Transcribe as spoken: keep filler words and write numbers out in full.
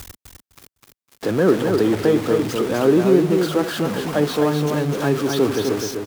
The merit of the paper is to alleviate the extraction of isolines and isosurfaces.